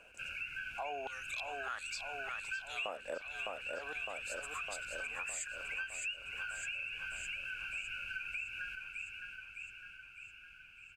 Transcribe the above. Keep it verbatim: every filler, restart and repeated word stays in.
I'll work all night, all night, all night, every night, every night, every night, every night, every night.